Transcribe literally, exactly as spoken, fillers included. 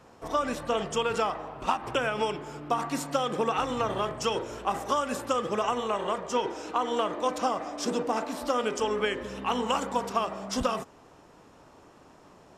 আফগানিস্তান চলে যা ভাবটা এমন, পাকিস্তান হলো আল্লাহর রাজ্য, আফগানিস্তান হলো আল্লাহর রাজ্য। আল্লাহর কথা শুধু পাকিস্তানে চলবে, আল্লাহর কথা শুধু